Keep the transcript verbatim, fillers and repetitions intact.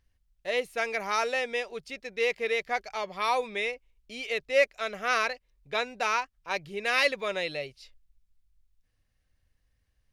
एहि सङ्ग्रहालयमे उचित देखरेखक अभावमे ई एतेक अन्हार, गन्दा आ घिनायल बनल अछि।